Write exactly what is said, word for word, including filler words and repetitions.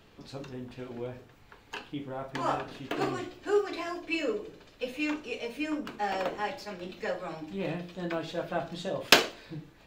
put something to uh, keep her happy. What? She who, would, who would help you if you if you uh, had something to go wrong? Yeah, then I should have to help myself.